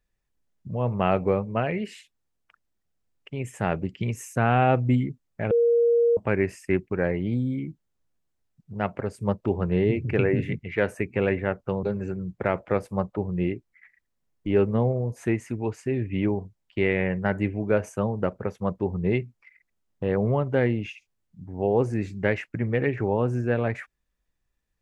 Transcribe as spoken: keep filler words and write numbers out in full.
Uma mágoa, mas quem sabe, quem sabe ela aparecer por aí na próxima turnê, que elas já sei que elas já estão organizando para a próxima turnê. E eu não sei se você viu, que é na divulgação da próxima turnê, é uma das vozes, das primeiras vozes, elas